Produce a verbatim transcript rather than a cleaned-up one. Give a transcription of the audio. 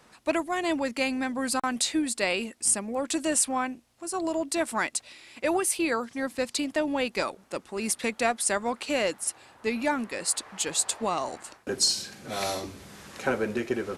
But a run-in with gang members on Tuesday, similar to this one, was a little different. It was here near fifteenth and Waco. The police picked up several kids, the youngest just twelve. It's um, kind of indicative of